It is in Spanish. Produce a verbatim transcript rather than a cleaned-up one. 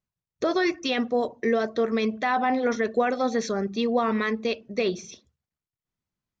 Todo el tiempo lo atormentaban los recuerdos de su antigua amante Daisy.